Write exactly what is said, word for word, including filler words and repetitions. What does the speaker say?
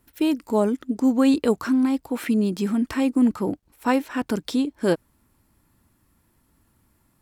फेक gold गुबै एवखांनाय कफिनि दिहुनथाइ गुनखौ फाइभ हाथरखि हो।